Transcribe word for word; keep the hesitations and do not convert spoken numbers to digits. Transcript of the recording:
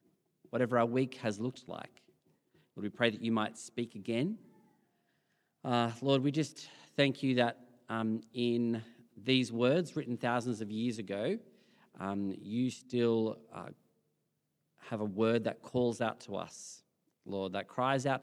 whatever our week has looked like. Lord, we pray that you might speak again. Uh, Lord, we just thank you that um, in these words written thousands of years ago, um, you still uh, have a word that calls out to us, Lord, that cries out